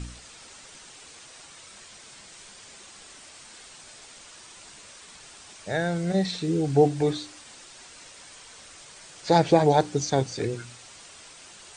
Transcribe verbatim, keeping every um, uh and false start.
آه ماشي، وبوبوس صاحب صاحبه حتى تسعة وتسعين.